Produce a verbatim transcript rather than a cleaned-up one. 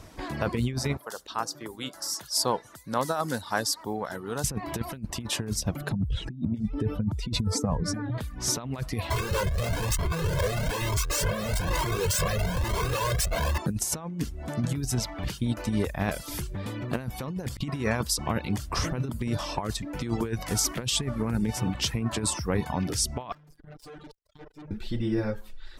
I've been using for the past few weeks. So now that I'm in high school, I realize that different teachers have completely different teaching styles. Some like to and some uses P D F. And I found that P D Fs are incredibly hard to deal with, especially if you want to make some changes right on the spot. P D F